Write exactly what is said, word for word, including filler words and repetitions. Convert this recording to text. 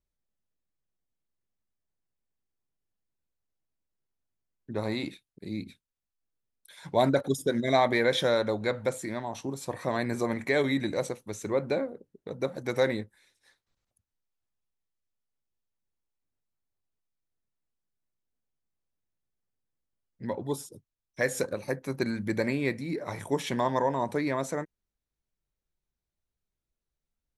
ده حقيقي حقيقي. وعندك وسط الملعب يا باشا، لو جاب بس امام عاشور الصراحه، مع اني زملكاوي للاسف، بس الواد ده الواد ده في حته تانيه. ما- بص، حس الحته البدنيه دي هيخش مع مروان عطيه مثلا.